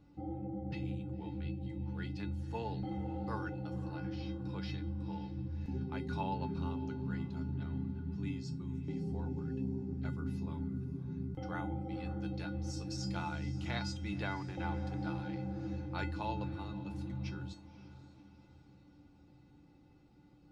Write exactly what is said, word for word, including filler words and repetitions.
Pain will make you great and full. Burn the flesh, push and pull. I call upon the great unknown. Please move me forward, ever flown. Drown me in the depths of sky. Cast me down and out to die. I call upon the futures.